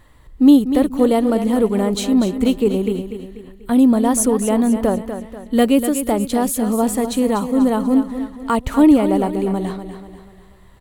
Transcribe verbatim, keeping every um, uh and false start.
मी इतर खोल्यांमधल्या रुग्णांशी मैत्री केलेली आणि मला सोडल्यानंतर लगेचच त्यांच्या सहवासाची राहून राहून आठवण यायला लागली मला.